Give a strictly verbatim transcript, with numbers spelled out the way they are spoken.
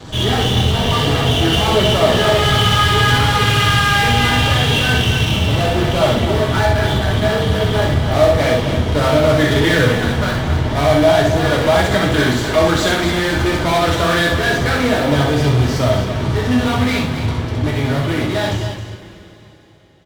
Over seventy years, this caller started. Yes, come here. Now this is his son. This is Ramani. Making Ramani. Yes.